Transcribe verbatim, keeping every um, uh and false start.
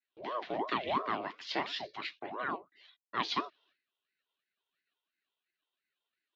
Devo caure a l'exèrcit espanyol, ah sí?